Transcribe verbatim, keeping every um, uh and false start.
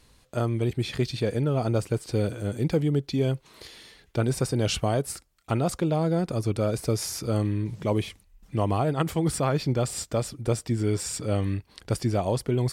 ähm, wenn ich mich richtig erinnere an das letzte äh, Interview mit dir, dann ist das in der Schweiz anders gelagert. Also da ist das, ähm, glaube ich, normal in Anführungszeichen, dass, dass, dass, dieses, ähm, dass dieser Ausbildungs